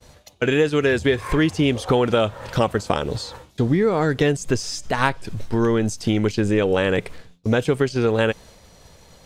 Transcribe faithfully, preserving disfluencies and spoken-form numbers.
But it is what it is. We have three teams going to the conference finals. So we are against the stacked Bruins team, which is the Atlantic. Metro versus Atlantic.